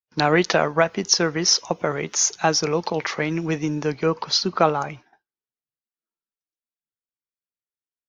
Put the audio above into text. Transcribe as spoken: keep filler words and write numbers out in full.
Narita Rapid Service operates as a local train within the Yokosuka Line.